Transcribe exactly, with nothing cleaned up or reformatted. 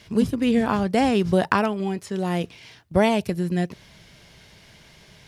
We could be here all day, but I don't want to like brag because there's nothing.